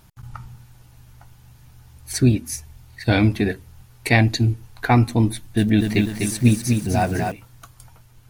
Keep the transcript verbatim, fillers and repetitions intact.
Suites is home to the Canton's Bibliothèque Suisse library.